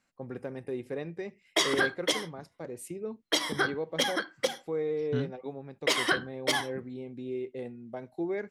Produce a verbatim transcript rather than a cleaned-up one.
completamente diferente. Eh, creo que lo más parecido que me llegó a pasar fue ¿Mm? en algún momento que tomé un Airbnb en Vancouver